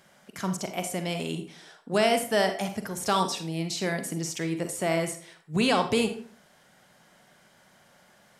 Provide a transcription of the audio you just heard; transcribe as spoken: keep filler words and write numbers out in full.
it comes to S M E, where's the ethical stance from the insurance industry that says we are being